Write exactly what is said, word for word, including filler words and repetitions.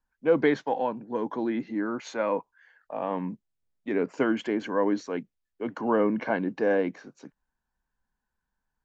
no baseball on locally here. So, um, you know, Thursdays are always like a groan kind of day because it's like